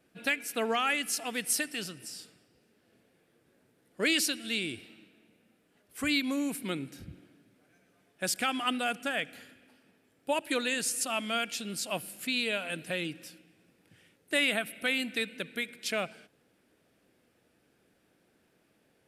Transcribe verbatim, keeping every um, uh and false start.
protects the rights of its citizens. Recently, free movement has come under attack. Populists are merchants of fear and hate. They have painted the picture